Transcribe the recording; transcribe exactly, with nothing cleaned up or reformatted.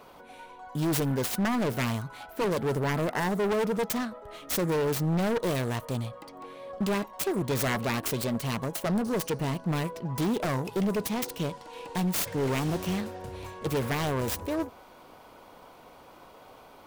Using the smaller vial, fill it with water all the way to the top, so there is no air left in it. Drop two dissolved oxygen tablets from the blister pack marked D O into the test kit and screw on the cap. If your vial is filled